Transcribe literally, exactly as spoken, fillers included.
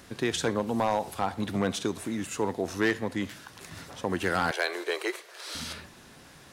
In tegenstelling, want normaal vraag ik niet op het moment stilte voor ieders persoonlijke overweging, want die zal een beetje raar zijn nu, denk ik.